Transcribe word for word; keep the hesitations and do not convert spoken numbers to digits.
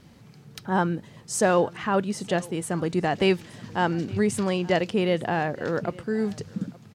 Um, so how do you suggest the Assembly do that? They've um, recently dedicated uh, or approved